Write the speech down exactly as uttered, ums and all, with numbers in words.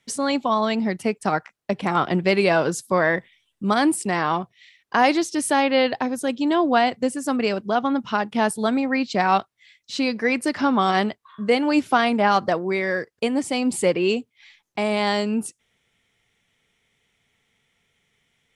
personally following her TikTok account and videos for months now. I just decided, I was like, you know what? This is somebody I would love on the podcast. Let me reach out. She agreed to come on. Then we find out that we're in the same city and